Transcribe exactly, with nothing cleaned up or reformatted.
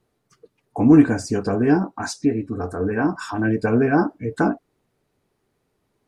Komunikazio taldea, azpiegitura taldea, janari taldea eta